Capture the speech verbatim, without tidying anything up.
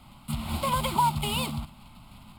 ¡Te lo digo a ti!